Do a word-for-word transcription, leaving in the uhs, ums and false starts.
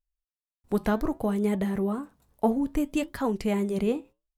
Mũtambũrũko wa Nyandarua ũhutĩtie kauntĩ ya Nyeri